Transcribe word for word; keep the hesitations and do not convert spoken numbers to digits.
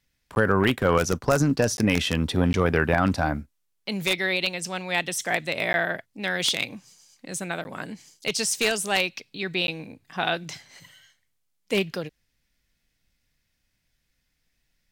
Puerto Rico is a pleasant destination to enjoy their downtime. Invigorating is one way I describe the air. Nourishing is another one. It just feels like you're being hugged. They'd go to